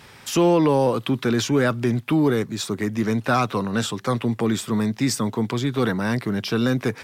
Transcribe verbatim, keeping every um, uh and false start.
solo tutte le sue avventure, visto che è diventato non è soltanto un polistrumentista, un compositore, ma è anche un eccellente